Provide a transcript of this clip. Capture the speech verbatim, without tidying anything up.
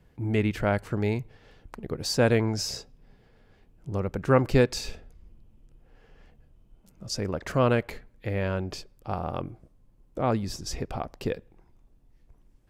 MIDI track for me. I'm going to go to settings, load up a drum kit. I'll say electronic, and um, I'll use this hip hop kit.